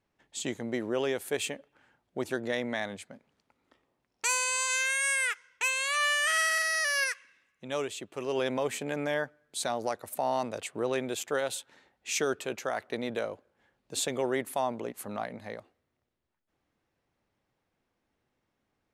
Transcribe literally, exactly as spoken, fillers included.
so you can be really efficient with your game management. You notice you put a little emotion in there, sounds like a fawn that's really in distress, sure to attract any doe. The single reed fawn bleat from Nightingale.